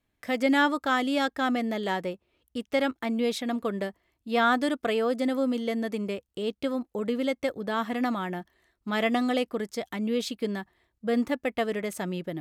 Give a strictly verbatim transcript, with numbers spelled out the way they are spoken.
ഖജനാവു കാലിയാക്കാമെന്നല്ലാതെ ഇത്തരം അന്വേഷണം കൊണ്ട് യാതൊരു പ്രയോജനവുമില്ലെന്നതിന്റെ ഏറ്റവും ഒടുവിലത്തെ ഉദാഹരണമാണ് മരണങ്ങളെക്കുറിച്ച് അന്വേഷിക്കുന്ന ബന്ധപ്പെട്ടവരുടെ സമീപനം